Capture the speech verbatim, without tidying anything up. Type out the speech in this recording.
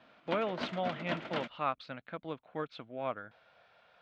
Boil a small handful of hops in a couple of quarts of water.